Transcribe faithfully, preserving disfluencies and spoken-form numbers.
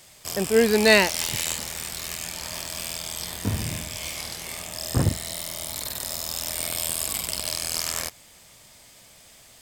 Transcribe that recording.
and through the net.